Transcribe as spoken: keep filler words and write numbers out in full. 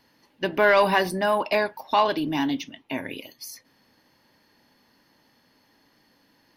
The borough has no air quality management areas.